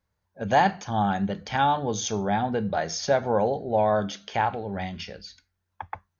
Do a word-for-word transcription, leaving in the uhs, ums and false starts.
At that time, the town was surrounded by several large cattle ranches.